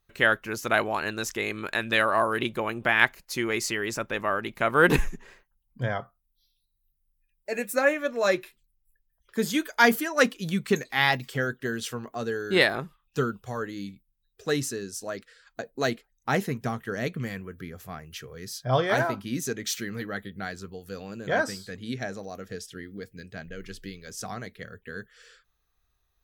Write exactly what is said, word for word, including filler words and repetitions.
characters that I want in this game, and they're already going back to a series that they've already covered. Yeah. And it's not even like, because you, I feel like you can add characters from other yeah. third-party places. Like, like I think Doctor Eggman would be a fine choice. Hell yeah! I think he's an extremely recognizable villain, and yes. I think that he has a lot of history with Nintendo, just being a Sonic character.